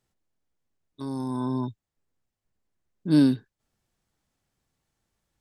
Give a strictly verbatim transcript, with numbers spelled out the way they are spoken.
어. 음.